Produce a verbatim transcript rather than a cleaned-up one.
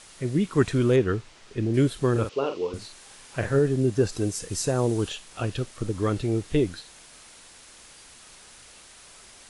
A week or two later, in the New Smyrna flatwoods, I heard in the distance a sound which I took for the grunting of pigs.